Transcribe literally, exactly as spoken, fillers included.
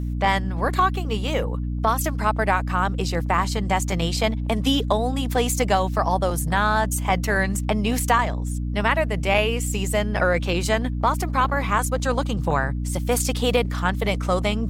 then we're talking to you. Boston Proper dot com is your fashion destination and the only place to go for all those nods, head turns, and new styles. No matter the day, season, or occasion, Boston Proper has what you're looking for. Sophisticated, confident clothing